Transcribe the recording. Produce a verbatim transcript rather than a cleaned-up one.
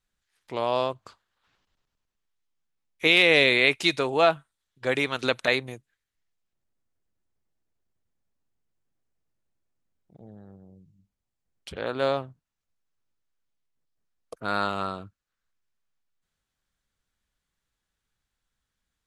Clock. ए, एक ही तो हुआ। घड़ी मतलब टाइम है। हम्म, चलो। हाँ।